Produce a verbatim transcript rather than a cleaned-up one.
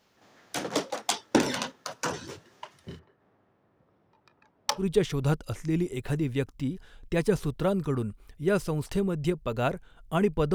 नोकरीच्या शोधात असलेली एखादी व्यक्ती त्याच्या सूत्रांकडून या संस्थेमध्ये पगार आणि पद